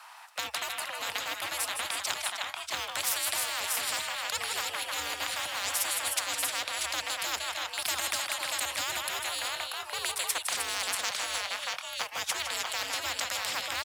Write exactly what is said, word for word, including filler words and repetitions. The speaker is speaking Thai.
บางครอบครัวนะคะก็ไม่สามารถที่จะที่จะไปซื้อได้นะคะก็มีหลายหน่วยงานนะคะหลายสื่อมวลชนนะคะที่ตอนนี้ก็มีการระดมทุนกันเนาะแล้วก็มีผู้มีจิตศรัทธานะคะที่ออกมาช่วยเหลือกันไม่ว่าจะเป็นถังน้